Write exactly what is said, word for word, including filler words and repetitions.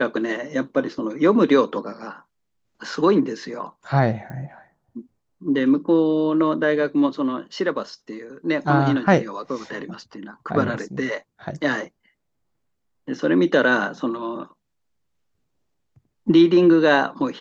かくね、やっぱりその読む量とかがすごいんですよ。はいはいはい。で、向こうの大学もそのシラバスっていうね、この日の授業はこういうことやりますっていうのは配られて、はい、はい、でそれ見たら、そのリーディングがもう